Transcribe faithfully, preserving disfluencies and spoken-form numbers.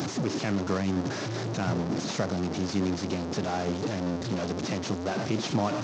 with Cameron Green um, struggling in his innings again today, and you know the potential that pitch might